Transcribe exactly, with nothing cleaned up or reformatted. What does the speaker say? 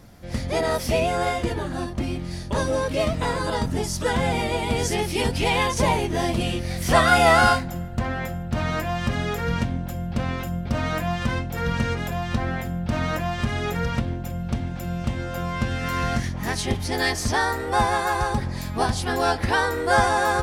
And I feel it in my heartbeat, but we'll get out of this place. If you can't take the heat, fire. I tripped and I stumbled, watch my world crumble,